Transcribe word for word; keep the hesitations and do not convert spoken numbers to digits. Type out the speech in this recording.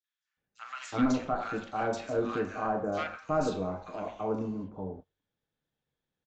are manufactured out of either fiberglass or aluminium pulp.